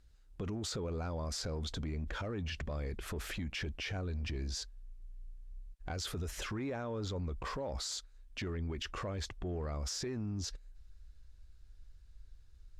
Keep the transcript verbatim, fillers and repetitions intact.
but also allow ourselves to be encouraged by it for future challenges. As for the three hours on the cross during which Christ bore our sins,